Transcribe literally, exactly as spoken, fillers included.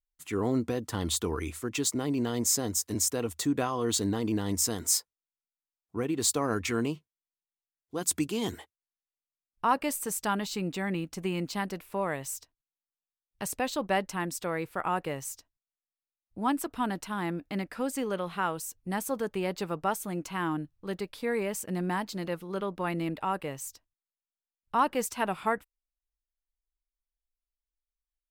your own bedtime story for just ninety-nine cents instead of two dollars and ninety-nine cents. Ready to start our journey? Let's begin. August's astonishing journey to the enchanted forest. A special bedtime story for August. Once upon a time, in a cozy little house, nestled at the edge of a bustling town, lived a curious and imaginative little boy named August. August had a heart